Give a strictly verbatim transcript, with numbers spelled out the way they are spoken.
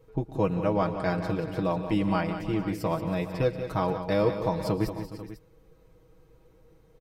ผู้คนระหว่างการเฉลิมฉลองปีใหม่ที่รีสอร์ทในเทือกเขาแอลป์ของสวิส